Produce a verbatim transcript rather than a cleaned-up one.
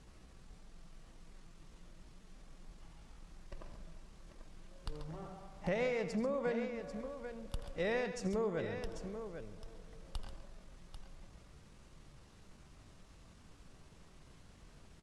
Hey, it's moving. Hey, it's moving. It's moving. It's moving.